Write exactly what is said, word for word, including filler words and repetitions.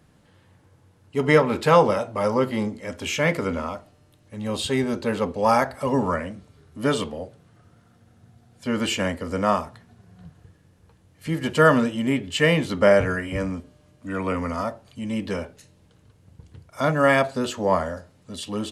You'll be able to tell that by looking at the shank of the nock, and you'll see that there's a black O-ring visible through the shank of the nock. If you've determined that you need to change the battery in your Luminock, you need to unwrap this wire that's loose